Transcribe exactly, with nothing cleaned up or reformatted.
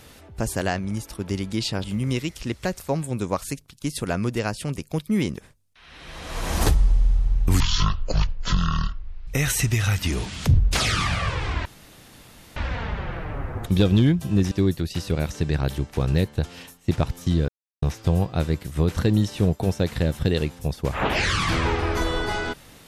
Face à la ministre déléguée chargée du numérique, les plateformes vont devoir s'expliquer sur la modération des contenus haineux. Vous écoutez R C B Radio. Bienvenue, Nesito est aussi sur r c b radio point net. C'est parti un instant avec votre émission consacrée à Frédéric François.